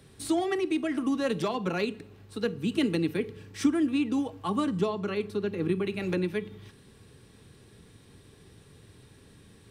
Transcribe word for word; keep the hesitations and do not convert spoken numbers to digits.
so many people to do their job right so that we can benefit. Shouldn't we do our job right so that everybody can benefit?